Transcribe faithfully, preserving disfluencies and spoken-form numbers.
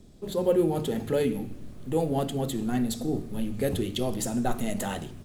Somebody who want to employ you don't want what you learn in school. When you get to a job, it's another thing entirely.